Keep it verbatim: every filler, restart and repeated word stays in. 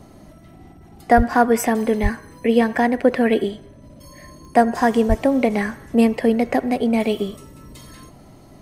Tamphabu samduna Priyankana puthorei. Tamphagi matungdana Memthoina tapna inarei.